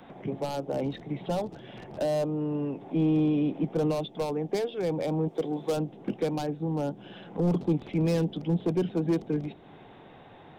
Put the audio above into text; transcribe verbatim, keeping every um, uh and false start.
aprovada a inscrição um, e, e para nós, para o Alentejo, é, é muito relevante porque é mais uma, um reconhecimento de um saber fazer tradicional